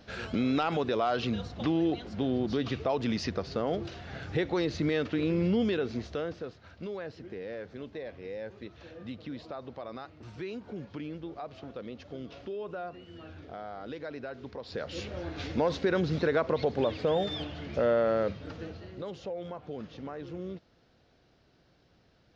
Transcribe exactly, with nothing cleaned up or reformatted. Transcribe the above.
na modelagem do, do, do edital de licitação, reconhecimento em inúmeras instâncias, no S T F, no T R F, de que o Estado do Paraná vem cumprindo absolutamente com toda a legalidade do processo. Nós esperamos entregar para a população uh, não só uma ponte, mas um